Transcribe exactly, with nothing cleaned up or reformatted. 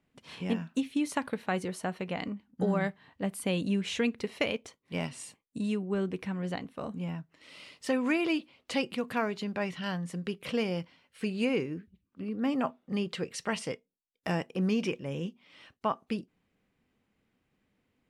Yeah. And if you sacrifice yourself again, mm. or let's say you shrink to fit, yes, you will become resentful. Yeah. So really take your courage in both hands and be clear for you. You may not need to express it uh, immediately, but be